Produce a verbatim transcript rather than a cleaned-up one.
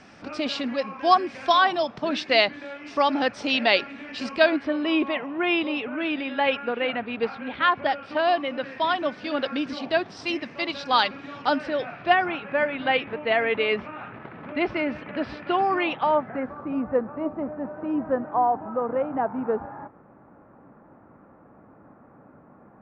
Competition with one final push there from her teammate. She's going to leave it really, really late, Lorena Vives. We have that turn in the final few hundred meters. You don't see the finish line until very, very late, but there it is. This is the story of this season. This is the season of Lorena Vives.